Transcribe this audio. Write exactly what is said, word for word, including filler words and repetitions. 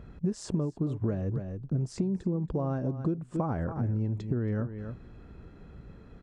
This smoke was red and seemed to imply a good fire in the interior.